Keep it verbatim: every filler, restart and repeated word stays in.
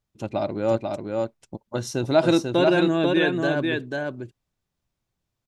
بتاعت العربيات. العربيات بس في الاخر بس في اضطر الاخر ان هو اضطر يبيع ان هو الذهب يبيع بت- الذهب.